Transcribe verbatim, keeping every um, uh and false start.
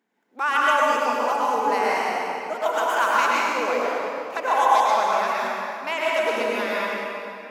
บ้านเรามีคนต้องดูแลเราต้องรักษาแม่ให้ป่วยถ้าเราออกไปตอนนี้แม่จะเป็นยังไง